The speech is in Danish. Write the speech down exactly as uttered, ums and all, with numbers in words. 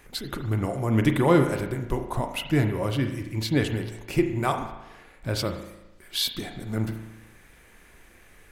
med Norman. Men det gjorde jo, at da den bog kom, så blev han jo også et, et internationalt kendt navn. Altså, man,